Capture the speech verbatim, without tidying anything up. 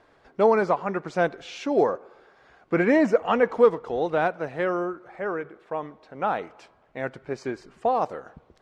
No one is one hundred percent sure, but it is unequivocal that the Herod from tonight, Antipas' father,